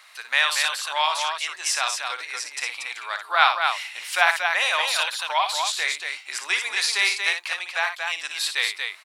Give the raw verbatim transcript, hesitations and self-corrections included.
The mail sent across or into South Dakota isn't taking a direct route. In fact, mail sent across the state is leaving the state, then coming back into the state.